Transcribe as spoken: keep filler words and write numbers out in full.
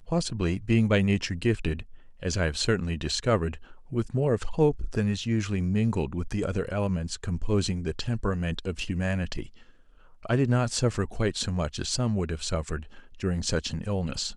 possibly being by nature gifted, as I have certainly discovered, with more of hope than is usually mingled with the other elements composing the temperament of humanity. I did not suffer quite so much as some would have suffered during such an illness.